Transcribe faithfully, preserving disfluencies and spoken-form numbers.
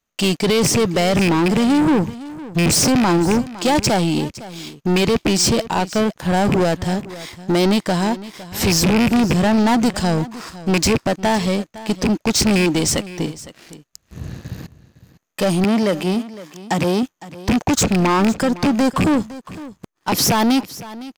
केकरे से बैर मांग रहे हो? मुझसे मांगो, क्या चाहिए? मेरे पीछे आकर खड़ा हुआ था। मैंने कहा, फिजूल में भरम ना दिखाओ, मुझे पता है कि तुम कुछ नहीं दे सकते। कहने लगे, अरे तुम कुछ मांग कर तो देखो। अफसाने